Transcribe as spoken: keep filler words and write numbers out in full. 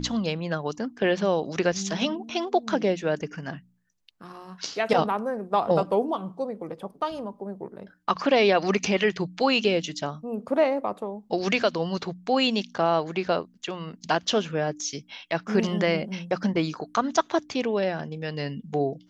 엄청 예민하거든. 그래서 우리가 진짜 행, 행복하게 음. 해줘야 돼 그날. 아, 야, 그럼 야, 나는, 나, 나 어. 너무 안 꾸미고 올래. 적당히만 꾸미고 올래. 아 그래, 야 우리 걔를 돋보이게 해주자. 응, 그래, 맞아. 어, 우리가 너무 돋보이니까 우리가 좀 낮춰줘야지. 야 응, 응, 근데 야 응. 근데 이거 깜짝 파티로 해 아니면은 뭐